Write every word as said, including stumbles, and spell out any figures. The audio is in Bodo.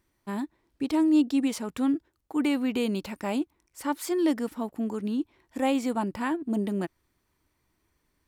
बिथांनि गिबि सावथुन कूडेविडेनि थाखाय साबसिन लोगो फावखुंगुरनि रायजो बान्था मोनदोंमोन।